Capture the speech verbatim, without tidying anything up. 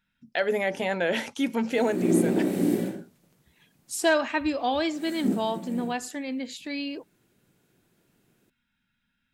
everything I can to keep them feeling decent. So have you always been involved in the Western industry?